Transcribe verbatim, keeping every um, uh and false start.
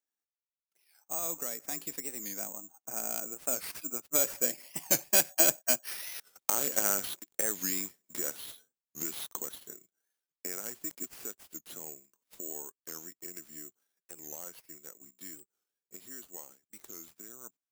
Oh, great. Thank you for giving me that one. Uh, the first, the first thing. I ask every guest this question, and I think it sets the tone for every interview and live stream that we do. And here's why. Because there are